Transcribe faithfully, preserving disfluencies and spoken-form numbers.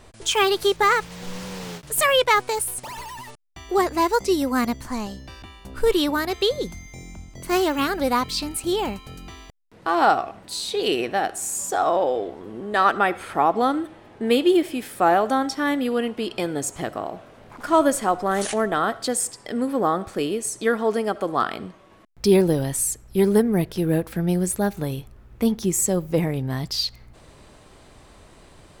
Trying to keep up. Sorry about this. What level do you want to play? Who do you want to be? Play around with options here. Oh, gee, that's so not my problem. Maybe if you filed on time, you wouldn't be in this pickle. Call this helpline or not, just move along, please. You're holding up the line. Dear Lewis, your limerick you wrote for me was lovely. Thank you so very much.